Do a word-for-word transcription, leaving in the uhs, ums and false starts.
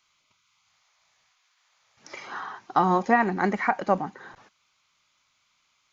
اه فعلا عندك حق طبعا.